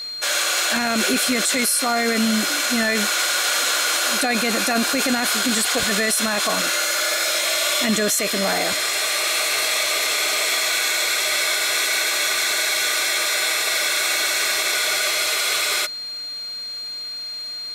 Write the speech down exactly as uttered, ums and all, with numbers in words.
Um, if you're too slow and, you know, don't get it done quick enough, you can just put the Versamark on and do a second layer.